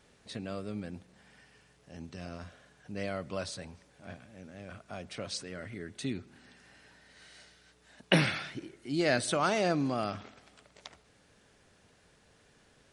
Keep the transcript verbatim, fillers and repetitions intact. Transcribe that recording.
to know them, and and uh, they are a blessing, I, and I, I trust they are here too. Yeah, so I am. Uh,